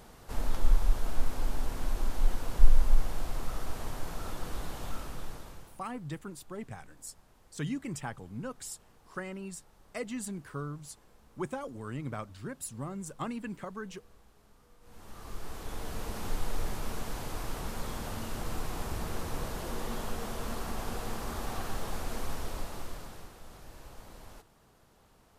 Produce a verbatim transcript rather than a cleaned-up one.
Five different spray patterns, so you can tackle nooks, crannies, edges, and curves without worrying about drips, runs, uneven coverage.